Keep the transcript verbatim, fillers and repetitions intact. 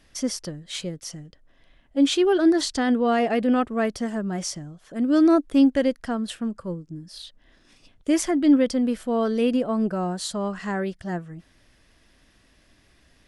"Sister," she had said, "and she will understand why I do not write to her myself, and will not think that it comes from coldness." This had been written before Lady Ongar saw Harry Clavering.